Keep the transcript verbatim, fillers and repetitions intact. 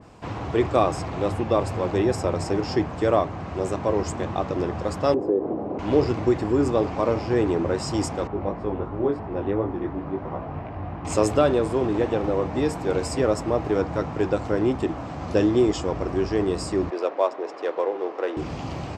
Приказ государства-агрессора совершить теракт на Запорожской атомной электростанции может быть вызван поражением российско-оккупационных войск на левом берегу Днепра. Создание зоны ядерного бедствия Россия рассматривает как предохранитель дальнейшего продвижения сил безопасности и обороны Украины.